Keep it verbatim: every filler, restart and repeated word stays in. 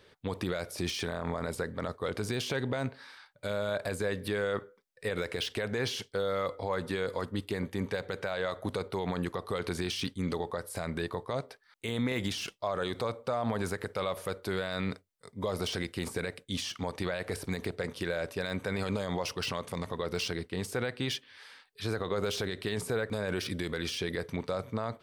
motiváció is jelen van ezekben a költözésekben. Ez egy érdekes kérdés, hogy, hogy miként interpretálja a kutató mondjuk a költözési indokokat, szándékokat. Én mégis arra jutottam, hogy ezeket alapvetően gazdasági kényszerek is motiválják, ezt mindenképpen ki lehet jelenteni, hogy nagyon vaskosan ott vannak a gazdasági kényszerek is, és ezek a gazdasági kényszerek nagyon erős időbeliséget mutatnak,